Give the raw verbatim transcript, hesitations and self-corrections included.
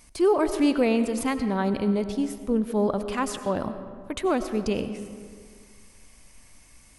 two or three grains of santonine in a teaspoonful of castor oil for two or three days.